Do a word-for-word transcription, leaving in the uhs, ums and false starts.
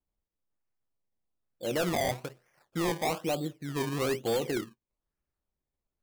Ela é massa. E eu faço lá desse jogo do Harry Potter.